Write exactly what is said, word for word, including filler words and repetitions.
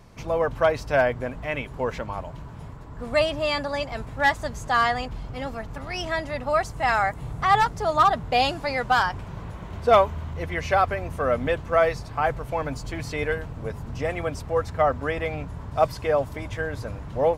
Lower price tag than any Porsche model. Great handling, impressive styling, and over three hundred horsepower add up to a lot of bang for your buck. So, if you're shopping for a mid-priced, high-performance two-seater with genuine sports car breeding, upscale features, and world